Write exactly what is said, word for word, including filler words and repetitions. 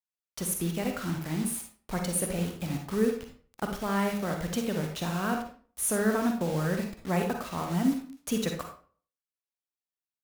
to speak at a conference, participate in a group, apply for a particular job, serve on a board, write a column, teach a